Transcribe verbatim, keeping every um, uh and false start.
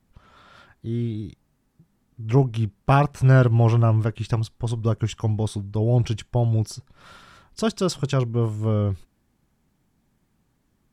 i drugi partner może nam w jakiś tam sposób do jakiegoś kombosu dołączyć, pomóc. Coś, co jest chociażby w